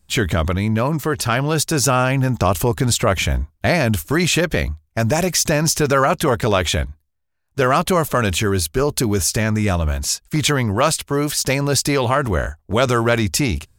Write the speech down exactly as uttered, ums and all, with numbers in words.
Company, known for timeless design and thoughtful construction, and free shipping, and that extends to their outdoor collection. Their outdoor furniture is built to withstand the elements, featuring rust-proof stainless steel hardware, weather-ready teak,